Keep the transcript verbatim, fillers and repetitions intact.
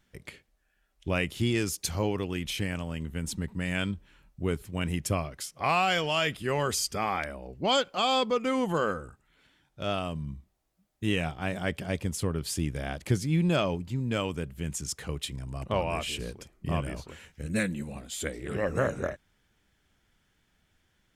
Like, like he is totally channeling Vince McMahon with when he talks. I like your style. What a maneuver. Um, yeah, I, I, I can sort of see that because you know, you know that Vince is coaching him up oh, on this obviously. shit. You obviously. know? And then you want to say,